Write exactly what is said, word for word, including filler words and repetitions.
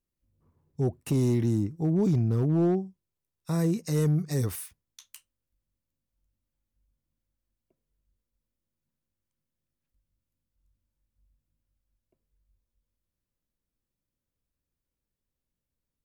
òkèèrè owó ìnáwó I M F